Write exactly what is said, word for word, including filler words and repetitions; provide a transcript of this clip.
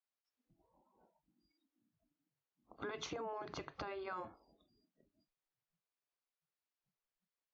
включи мультик тайо